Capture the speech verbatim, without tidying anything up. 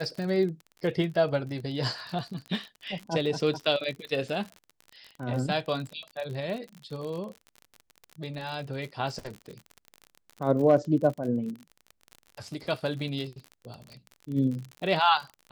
रास्ते में कठिनता बढ़ दी भैया। चलिए सोचता हूँ मैं कुछ ऐसा, हाँ, हाँ। ऐसा कौन-सा फल है जो बिना धोए खा सकते? और वो असली का फल नहीं है। असली का फल भी नहीं है। वाह भाई! हुँ। अरे हाँ,